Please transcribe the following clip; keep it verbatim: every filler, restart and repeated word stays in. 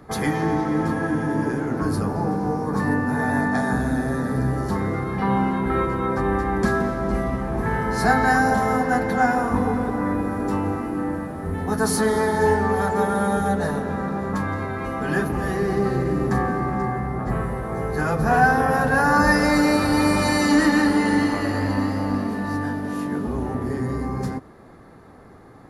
Tears all in my eyes. Send down that cloud with a silver lining, lift me to paradise. Show me